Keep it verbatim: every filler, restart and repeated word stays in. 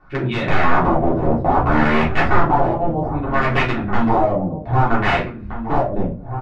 Yeah. Almost need to mind making